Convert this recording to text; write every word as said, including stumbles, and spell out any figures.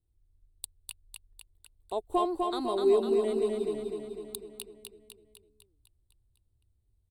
Okom ama we mu n'anim.